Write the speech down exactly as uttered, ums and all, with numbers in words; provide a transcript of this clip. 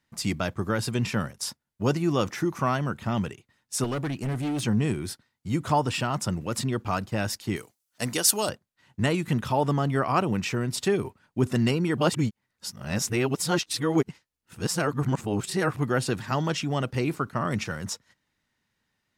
To you by Progressive Insurance. Whether you love true crime or comedy, celebrity interviews or news, you call the shots on what's in your podcast queue. And guess what? Now you can call them on your auto insurance too with the Name Your Price. Progressive, how much you want to pay for car insurance.